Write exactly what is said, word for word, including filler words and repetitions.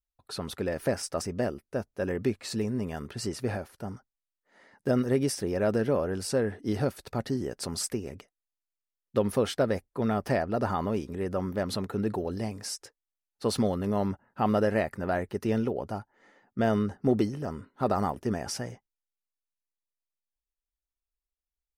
och som skulle fästas i bältet eller byxlinningen precis vid höften. Den registrerade rörelser i höftpartiet som steg. De första veckorna tävlade han och Ingrid om vem som kunde gå längst. Så småningom hamnade räkneverket i en låda, men mobilen hade han alltid med sig.